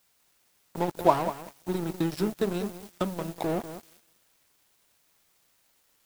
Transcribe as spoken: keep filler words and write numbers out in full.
amb el qual limita juntament amb Mancor